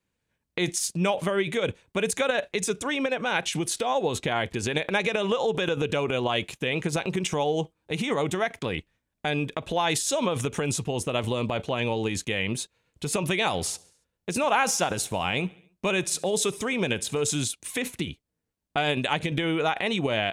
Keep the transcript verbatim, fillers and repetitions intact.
It's not very good, but it's got a it's a three minute match with Star Wars characters in it, and I get a little bit of the Dota like thing because I can control a hero directly and apply some of the principles that I've learned by playing all these games to something else. It's not as satisfying, but it's also three minutes versus fifty, and I can do that anywhere